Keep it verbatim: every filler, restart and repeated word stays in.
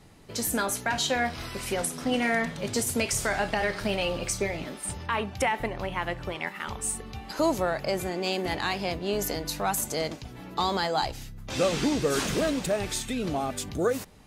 It just smells fresher, it feels cleaner, it just makes for a better cleaning experience. I definitely have a cleaner house. Hoover is a name that I have used and trusted all my life. The Hoover Twin Tack Steam Mops break